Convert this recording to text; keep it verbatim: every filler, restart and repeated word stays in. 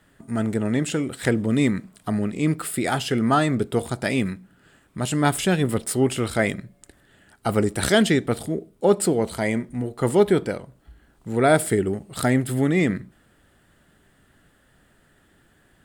מנגנונים של חלבונים המונעים קפיאה של מים בתוך התאים, מה שמאפשר היווצרות של חיים. אבל ייתכן שיתפתחו עוד צורות חיים מורכבות יותר, ואולי אפילו חיים תבוניים.